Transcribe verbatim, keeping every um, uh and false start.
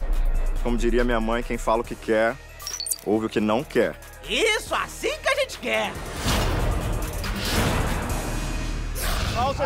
Como diria minha mãe, quem fala o que quer, ouve o que não quer. Isso, assim que a gente quer!